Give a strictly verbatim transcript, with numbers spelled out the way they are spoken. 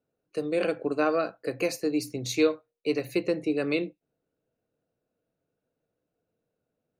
També recordava que aquesta distinció era feta antigament